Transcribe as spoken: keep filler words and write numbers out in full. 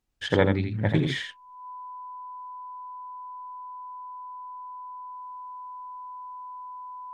شلبي مفيش.